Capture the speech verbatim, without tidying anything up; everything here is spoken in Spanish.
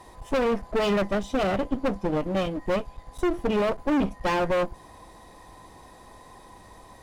Fue escuela-taller y posteriormente sufrió un estado